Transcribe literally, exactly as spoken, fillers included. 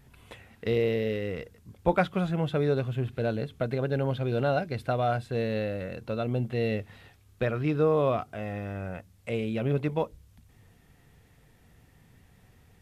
Eh, pocas cosas hemos sabido de José Luis Perales, prácticamente no hemos sabido nada, que estabas eh, totalmente perdido eh, y al mismo tiempo